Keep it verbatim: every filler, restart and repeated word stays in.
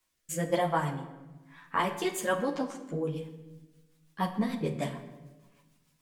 за дровами, а отец работал в поле. Одна беда.